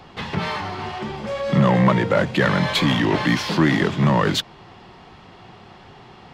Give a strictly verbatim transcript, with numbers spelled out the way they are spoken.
No money-back guarantee you will be free of noise.